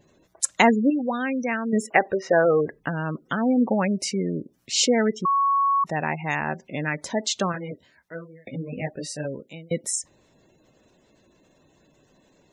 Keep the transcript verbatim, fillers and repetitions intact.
as we wind down this episode, um, I am going to share with you that I have, and I touched on it earlier in the episode, and it's